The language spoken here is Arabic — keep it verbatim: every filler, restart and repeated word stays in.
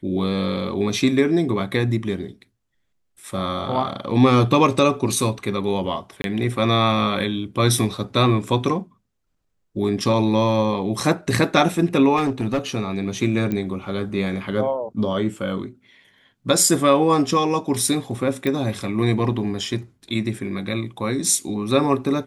و... وماشين ليرنينج، وبعد كده ديب ليرنينج. هو فهما يعتبر ثلاث كورسات كده جوا بعض، فاهمني؟ فانا البايثون خدتها من فترة، وان شاء الله. وخدت خدت عارف انت اللي هو انترودكشن عن الماشين ليرنينج والحاجات دي، يعني حاجات اه ضعيفة قوي. بس فهو ان شاء الله كورسين خفاف كده هيخلوني برضو مشيت ايدي في المجال كويس. وزي ما قلت لك